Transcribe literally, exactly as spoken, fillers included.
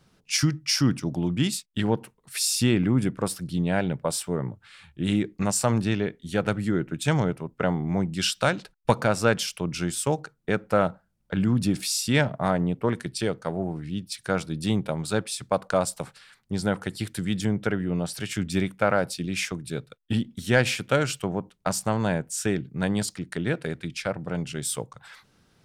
чуть-чуть углубись, и вот все люди просто гениальны по-своему. И на самом деле я добью эту тему, это вот прям мой гештальт, показать, что джей сок — это люди все, а не только те, кого вы видите каждый день там в записи подкастов, не знаю, в каких-то видеоинтервью, на встречах в директорате или еще где-то. И я считаю, что вот основная цель на несколько лет — это эйч ар-бренд джей сок.